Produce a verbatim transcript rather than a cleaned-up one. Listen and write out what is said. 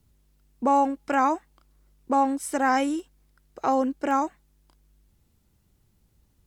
បងប្រុសបងស្រីប្អូនប្រុស